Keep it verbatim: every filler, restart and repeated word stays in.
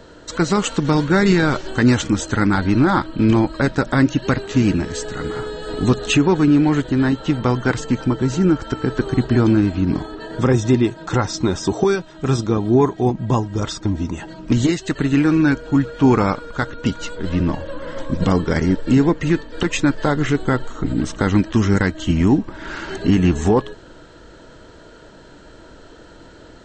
Сказал, что Болгария, конечно, страна вина, но это антипартийная страна. Вот чего вы не можете найти в болгарских магазинах, так это крепленое вино. В разделе «Красное сухое» разговор о болгарском вине. Есть определенная культура, как пить вино в Болгарии. Его пьют точно так же, как, скажем, ту же ракию или водку.